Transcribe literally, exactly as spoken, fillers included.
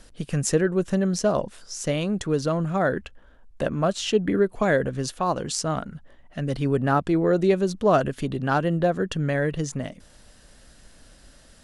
He considered within himself, saying to his own heart, that much should be required of his father's son, and that he would not be worthy of his blood if he did not endeavor to merit his name.